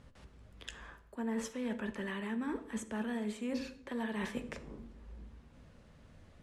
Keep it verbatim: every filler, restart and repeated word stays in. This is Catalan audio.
Quan es feia per telegrama es parla de gir telegràfic.